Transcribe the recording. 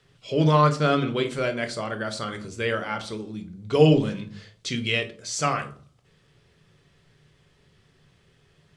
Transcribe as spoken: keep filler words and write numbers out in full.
hold on to them and wait for that next autograph signing because they are absolutely golden to get signed.